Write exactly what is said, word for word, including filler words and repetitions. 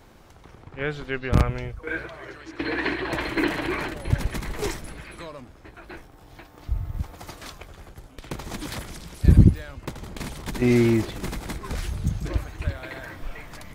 There's a dude behind me. Got him. Enemy down. Easy.